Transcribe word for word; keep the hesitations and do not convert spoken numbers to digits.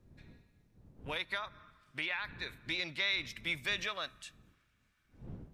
Wake up, be active, be engaged, be vigilant.